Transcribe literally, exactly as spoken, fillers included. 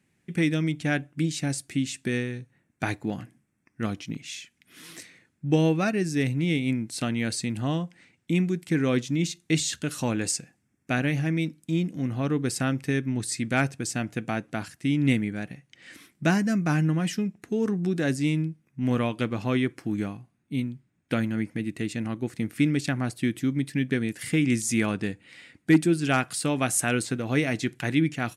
پیدا میکرد بیش از پیش به بگوان راجنیش. باور ذهنی این سانیاسین ها این بود که راجنیش عشق خالصه، برای همین این اونها رو به سمت مصیبت، به سمت بدبختی نمیبره. بعدم برنامهشون پر بود از این مراقبه های پویا، این داینامیک مدیتیشن ها. گفتیم فیلمش هم هست تو یوتیوب، میتونید ببینید، خیلی زیاده. به جز رقصا و سر و صداهای عجیب غریبی که